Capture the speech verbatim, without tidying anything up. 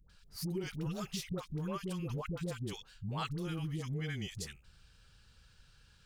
স্কুলের প্রধান শিক্ষক প্রণয়চন্দ্র ভট্টাচার্য মারধরের অভিযোগ মেনে নিয়েছেন।